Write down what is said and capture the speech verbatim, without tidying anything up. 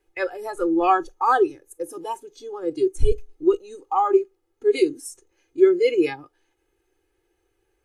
it has a large audience. And so that's what you want to do. Take what you've already produced, your video,